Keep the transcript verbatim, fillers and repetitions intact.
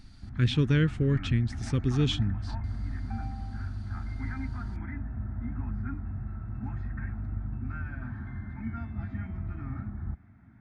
I shall therefore change the suppositions.